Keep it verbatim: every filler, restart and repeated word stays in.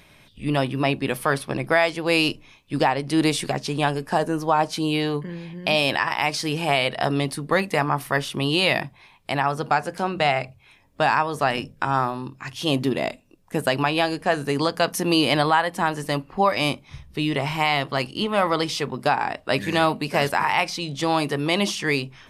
You know, you might be the first one to graduate. You got to do this. You got your younger cousins watching you. Mm-hmm. And I actually had a mental breakdown my freshman year. And I was about to come back. But I was like, um, I can't do that. Because, like, my younger cousins, they look up to me. And a lot of times it's important for you to have, like, even a relationship with God. Like, you know, because I actually joined a ministry